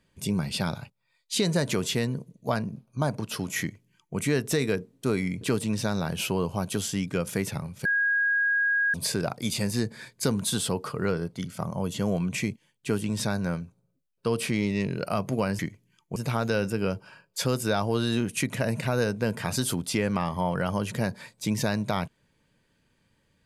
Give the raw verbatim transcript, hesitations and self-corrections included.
已经买下来，现在九千万卖不出去，我觉得这个对于旧金山来说的话，就是一个非常非常讽刺啊！以前是这么炙手可热的地方哦，以前我们去旧金山呢，都去呃，不管是我是他的这个车子啊，或者是去看他的那个卡斯楚街嘛，然后去看金山大